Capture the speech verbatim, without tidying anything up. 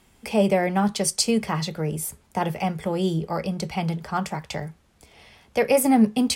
Okay, there are not just two categories, that of employee or independent contractor. There is an